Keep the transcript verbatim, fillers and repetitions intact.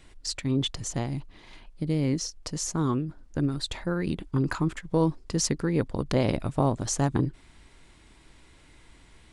Strange to say, it is, to some, the most hurried, uncomfortable, disagreeable day of all the seven.